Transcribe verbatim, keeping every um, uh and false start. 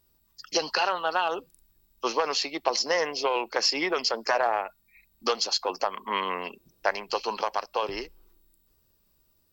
I encara al Nadal, doncs, bueno, sigui pels nens o el que sigui, doncs encara, doncs, escolta, mmm, tenim tot un repertori